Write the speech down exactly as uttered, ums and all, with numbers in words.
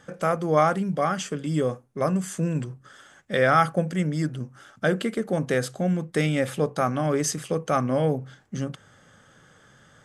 Tá do ar embaixo ali, ó, lá no fundo. É ar comprimido. Aí o que que acontece? Como tem é, flotanol, esse flotanol junto